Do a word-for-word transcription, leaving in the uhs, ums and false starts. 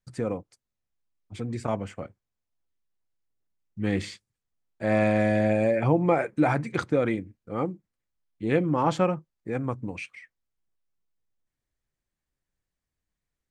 اختيارات عشان دي صعبة شوية. ماشي. آه هم لا هديك اختيارين، تمام؟ يا اما عشرة يا اما اتناشر.